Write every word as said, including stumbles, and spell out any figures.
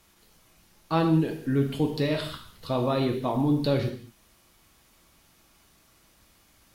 Anne Le Trotter travaille par montage.